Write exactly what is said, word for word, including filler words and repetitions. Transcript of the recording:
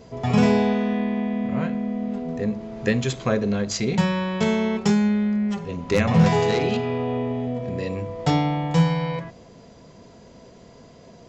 Right? Then, then just play the notes here. Then down on the D, and then